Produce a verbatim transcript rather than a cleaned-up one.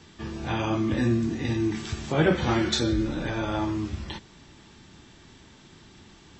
Um, in, in phytoplankton, um,